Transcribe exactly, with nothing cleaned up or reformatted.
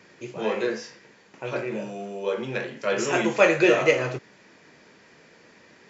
oh that's hard to I mean like If I don't know if ya